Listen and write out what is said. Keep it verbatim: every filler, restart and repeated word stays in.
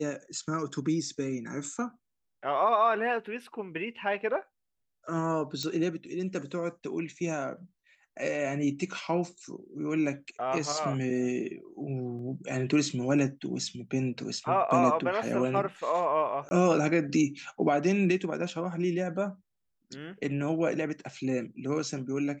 اسمها اوتوبيس باين، عارفها؟ اه اه اه اللي هي اتوبيس كومبليت حاجه كده. اه بز... اللي, هي بت... اللي انت بتقعد تقول فيها، آه، يعني يديك حرف ويقول لك اسم، اها. و... يعني تقول اسم ولد واسم بنت واسم اه اه اه بلد بنفس وحيوان. الحرف، اه اه اه. اه الحاجات دي. وبعدين لقيته بعدها شرح لي لعبه، امم. ان هو لعبه افلام، اللي هو مثلا بيقول لك